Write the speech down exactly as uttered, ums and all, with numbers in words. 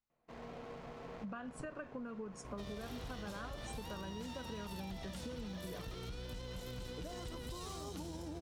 Van ser reconeguts pel govern federal sota la Llei de Reorganització Índia.